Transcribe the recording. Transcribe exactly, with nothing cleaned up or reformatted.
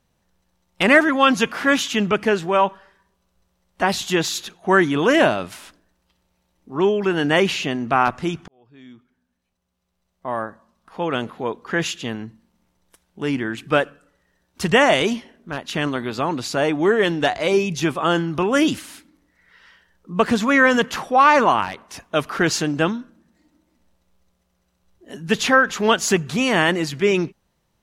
And everyone's a Christian because, well, that's just where you live. Ruled in a nation by people who are quote-unquote Christian leaders. But today, Matt Chandler goes on to say, we're in the age of unbelief because we are in the twilight of Christendom. The church once again is being